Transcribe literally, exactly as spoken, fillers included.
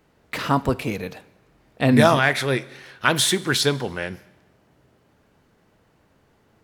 complicated. And no, actually, I'm super simple, man.